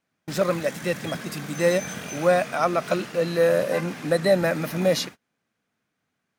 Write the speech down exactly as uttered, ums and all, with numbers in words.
مجرد من الاعتداءات كما حكيت في البدايه، وعلى الاقل ما دام ما فماش